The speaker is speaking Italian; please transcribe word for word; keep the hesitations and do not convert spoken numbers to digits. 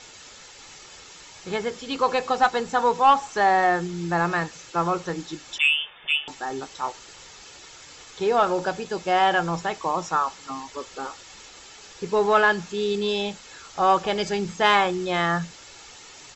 Perché se ti dico che cosa pensavo fosse, veramente stavolta dici bella, ciao. Che io avevo capito che erano, sai cosa? No, vabbè. Tipo volantini o che ne so, insegne.